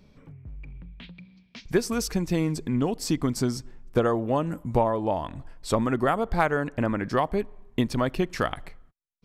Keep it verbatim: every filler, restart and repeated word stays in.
This list contains note sequences that are one bar long. So I'm going to grab a pattern and I'm going to drop it into my kick track.